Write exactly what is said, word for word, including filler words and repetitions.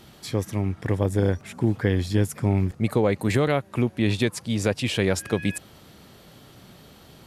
Z siostrą prowadzę szkółkę jeździecką. Mikołaj Kuziora, klub jeździecki Zacisze Jastkowice.